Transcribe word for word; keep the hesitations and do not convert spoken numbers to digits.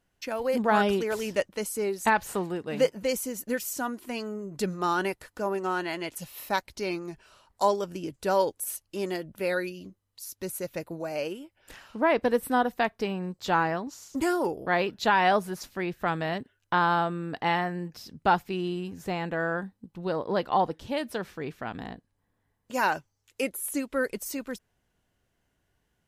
show it right. more clearly that this is absolutely that this is there's something demonic going on and it's affecting all of the adults in a very specific way. Right, but it's not affecting Giles. No. Right? Giles is free from it. Um, and Buffy, Xander, Will, like all the kids are free from it. Yeah. It's super it's super